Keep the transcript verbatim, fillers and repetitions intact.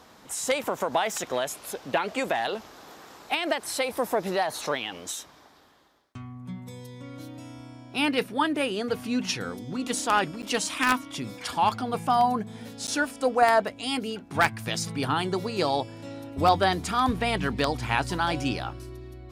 It's safer for bicyclists, dankjewel, and that's safer for pedestrians. And if one day in the future we decide we just have to talk on the phone, surf the web, and eat breakfast behind the wheel, well then Tom Vanderbilt has an idea.